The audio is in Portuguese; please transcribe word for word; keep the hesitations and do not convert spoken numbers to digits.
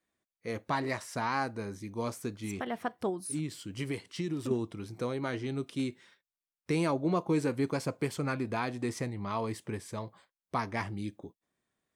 é, palhaçadas e gosta de... Espalhafatoso. Isso, divertir os outros. Então eu imagino que tem alguma coisa a ver com essa personalidade desse animal, a expressão pagar mico.